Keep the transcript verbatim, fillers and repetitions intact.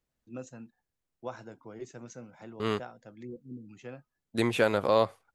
مثلا واحده كويسه مثلا وحلوه امم وبتاع، طب ليه انا مش انا؟ دي مش انا اه.